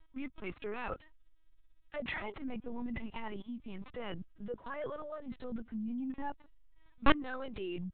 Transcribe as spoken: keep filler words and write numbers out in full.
We placed her out. I tried to make the woman drink Hattie Heapy instead, the quiet little one who stole the communion cup. But no, indeed.